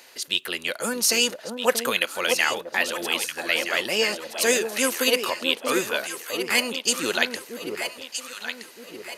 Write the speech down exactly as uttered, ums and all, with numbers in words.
Speakle in your own save what's going to follow now. As always, the layer by layer, so feel free to copy it over. And if you would like to